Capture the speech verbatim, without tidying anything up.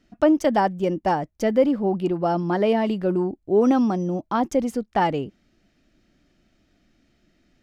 ಪ್ರಪಂಚದಾದ್ಯಂತ ಚದರಿಹೋಗಿರುವ ಮಲಯಾಳಿಗಳೂ ಓಣಂಅನ್ನು ಆಚರಿಸುತ್ತಾರೆ.